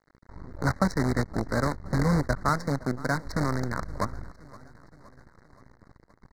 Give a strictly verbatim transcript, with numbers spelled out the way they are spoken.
La fase di recupero è l'unica fase in cui il braccio non è in acqua.